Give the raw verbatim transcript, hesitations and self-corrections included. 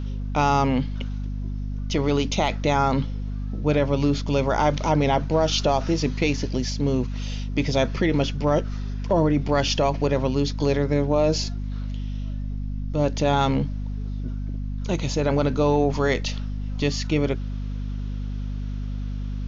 um, to really tack down whatever loose glitter. I, I mean, I brushed off. These are basically smooth because I pretty much br- already brushed off whatever loose glitter there was. But um, like I said, I'm going to go over it, just give it a